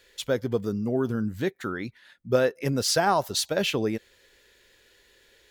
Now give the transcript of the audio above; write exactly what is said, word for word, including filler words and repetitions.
perspective of the Northern victory, but in the South especially,